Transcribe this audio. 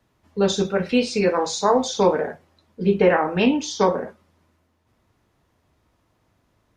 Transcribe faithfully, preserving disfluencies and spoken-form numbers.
La superfície del Sol sobra, literalment sobra.